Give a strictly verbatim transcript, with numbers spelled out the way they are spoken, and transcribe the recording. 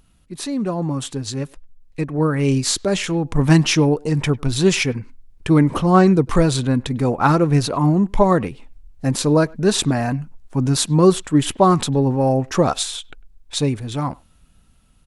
It seemed almost as if it were a special provincial interposition to incline the president to go out of his own party and select this man for this most responsible of all trusts, save his own.